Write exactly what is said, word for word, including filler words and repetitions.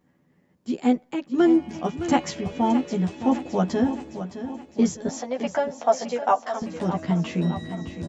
The enactment of tax reform in the fourth quarter is a significant positive outcome for the country.